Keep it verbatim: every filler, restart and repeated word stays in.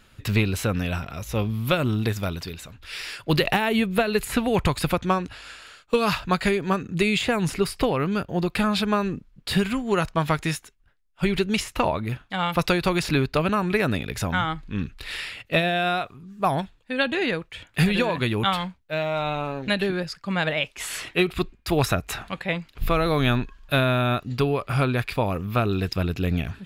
vilsen i det här. Alltså väldigt, väldigt vilsen. Och det är ju väldigt svårt också för att man, uh, man kan ju, man, det är ju känslostorm och då kanske man tror att man faktiskt har gjort ett misstag. Ja. Fast det har ju tagit slut av en anledning liksom. Ja. Mm. Eh, ja. Hur har du gjort? Hur jag har gjort? Ja. Eh, När du ska komma över X? Jag har gjort på två sätt. Okay. Förra gången, eh, då höll jag kvar väldigt, väldigt länge.